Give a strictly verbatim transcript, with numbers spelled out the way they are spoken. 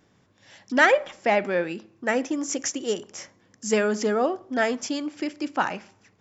ninth February nineteen sixty eight zero zero nineteen fifty five